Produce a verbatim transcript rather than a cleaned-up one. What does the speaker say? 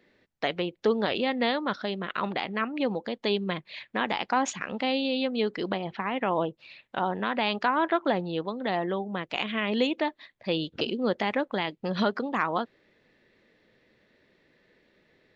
Tại vì tôi nghĩ á, nếu mà khi mà ông đã nắm vô một cái team mà nó đã có sẵn cái giống như kiểu bè phái rồi, ờ, nó đang có rất là nhiều vấn đề luôn mà cả hai lead á, thì kiểu người ta rất là hơi cứng đầu á.